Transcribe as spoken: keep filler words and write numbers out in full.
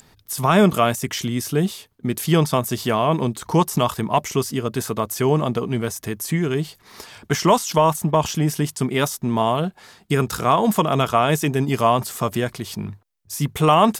neunzehnhundertzweiunddreißig schließlich, mit vierundzwanzig Jahren und kurz nach dem Abschluss ihrer Dissertation an der Universität Zürich, beschloss Schwarzenbach schließlich zum ersten Mal, ihren Traum von einer Reise in den Iran zu verwirklichen. Sie plant